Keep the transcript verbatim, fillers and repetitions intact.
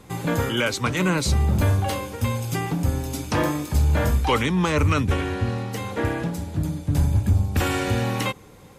Las mañanas con Emma Hernández.